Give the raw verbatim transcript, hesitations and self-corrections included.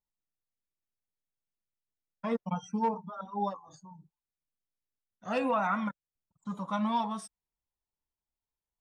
ايوه مشهور بقى، هو المشهور. ايوه يا عم، صوته كان هو بس.